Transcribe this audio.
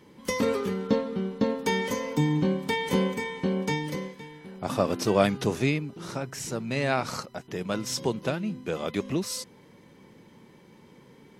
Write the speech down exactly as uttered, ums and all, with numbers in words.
אחר הצהריים טובים, חג שמח, אתם על ספונטני ברדיו פלוס.